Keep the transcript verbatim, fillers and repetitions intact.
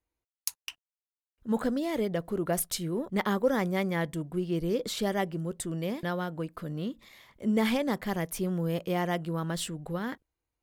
Mũkamia arenda kũruga stew na agũra nyanya ndungu igĩrĩ cia rangi mũtune na wa ngoikoni na hena karati ĩmwe ya rangi wa macungwa